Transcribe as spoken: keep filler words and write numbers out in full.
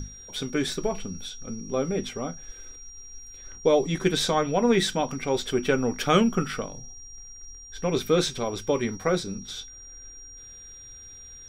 and boost the bottoms and low mids, right? Well, you could assign one of these smart controls to a general tone control. It's not as versatile as body and presence,